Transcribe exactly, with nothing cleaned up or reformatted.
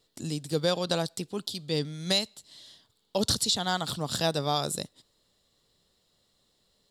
להתגבר עוד על הטיפול, כי באמת עוד חצי שנה אנחנו אחרי הדבר הזה.